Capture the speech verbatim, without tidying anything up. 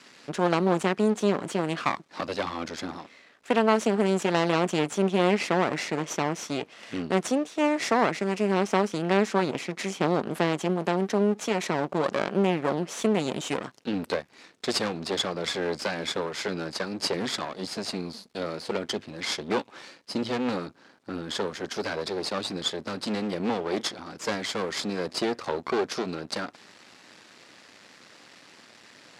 主栏目嘉宾金友，金友你好。好，大家好，主持人好。非常高兴和您一起来了解今天首尔市的消息。嗯，那今天首尔市的这条消息，应该说也是之前我们在节目当中介绍过的内容新的延续了。嗯，对，之前我们介绍的是在首尔市呢将减少一次性呃塑料制品的使用。今天呢，嗯，首尔市出台的这个消息呢是到今年年末为止啊，在首尔市内的街头各处呢将。